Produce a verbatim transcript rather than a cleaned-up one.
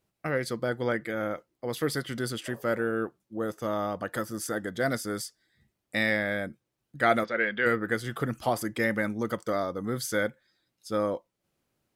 All right, so back with like uh, I was first introduced to Street Fighter with uh, my cousin's Sega Genesis, and God knows I didn't do it because you couldn't pause the game and look up the uh, the move set. So